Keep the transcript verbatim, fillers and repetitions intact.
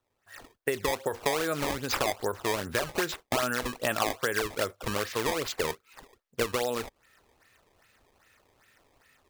They built portfolio management software for investors, owners, and operators of commercial real estate. Their goal is